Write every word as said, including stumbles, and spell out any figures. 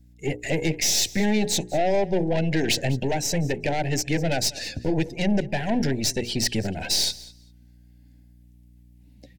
experience all the wonders and blessing that God has given us, but within the boundaries that he's given us.